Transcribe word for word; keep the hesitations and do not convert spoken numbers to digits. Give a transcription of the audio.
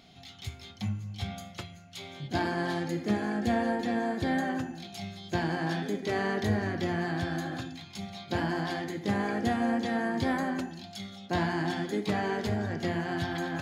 Ba da da da da da. Ba da da da da. Ba da da da da da. Ba da da da da.